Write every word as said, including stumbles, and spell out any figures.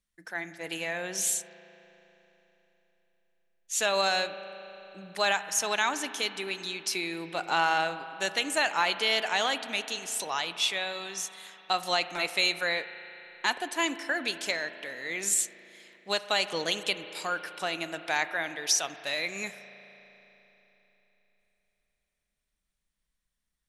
true crime videos. So, uh, what I, so when I was a kid doing YouTube, uh, the things that I did, I liked making slideshows of like my favorite, at the time, Kirby characters with like Linkin Park playing in the background or something.